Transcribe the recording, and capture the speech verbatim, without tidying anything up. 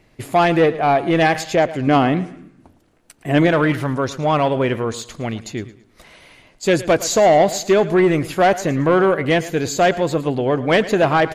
You find it uh, in Acts chapter nine, and I'm going to read from verse one all the way to verse twenty-two. It says, "But Saul, still breathing threats and murder against the disciples of the Lord, went to the high